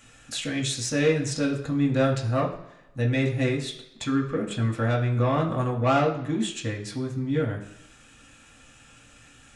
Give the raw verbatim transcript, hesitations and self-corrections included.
Strange to say, instead of coming down to help, they made haste to reproach him for having gone on a wild goose chase with Muir.